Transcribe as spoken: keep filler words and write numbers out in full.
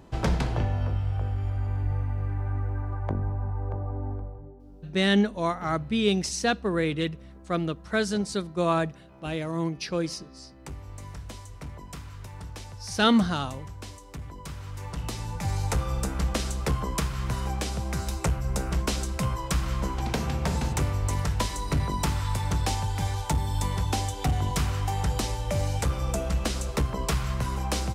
Been or are being separated from the presence of God by our own choices. Somehow,